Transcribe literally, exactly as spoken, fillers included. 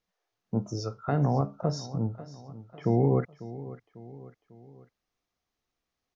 Netzeqqa n waṭas n twurt.